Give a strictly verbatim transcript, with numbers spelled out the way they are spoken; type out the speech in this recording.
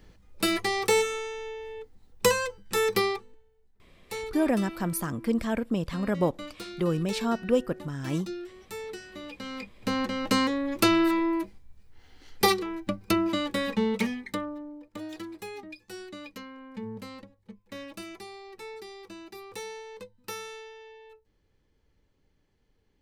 เพื่อระงับคำสั่งขึ้นค่ารถเมล์ทั้งระบบโดยไม่ชอบด้วยกฎหมาย